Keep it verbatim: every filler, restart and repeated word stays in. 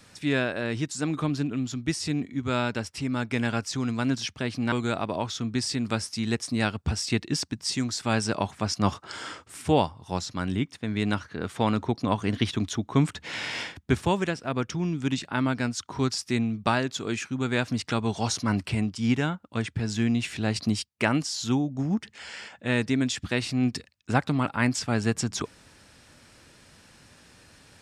dass wir äh, hier zusammengekommen sind, um so ein bisschen über das Thema Generation im Wandel zu sprechen, aber auch so ein bisschen, was die letzten Jahre passiert ist, beziehungsweise auch was noch vor Rossmann liegt, wenn wir nach vorne gucken, auch in Richtung Zukunft. Bevor wir das aber tun, würde ich einmal ganz kurz den Ball zu euch rüberwerfen. Ich glaube, Rossmann kennt jeder, euch persönlich vielleicht nicht ganz so gut. Äh, dementsprechend sagt doch mal ein, zwei Sätze zu